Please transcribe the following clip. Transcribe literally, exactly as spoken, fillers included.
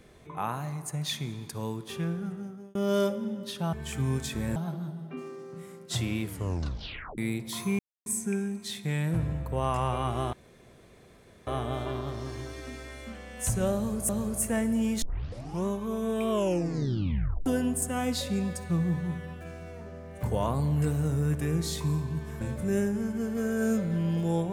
爱在心头挣扎，主角起风与青丝牵挂，走走在你哦，存在心头，狂热的心冷漠。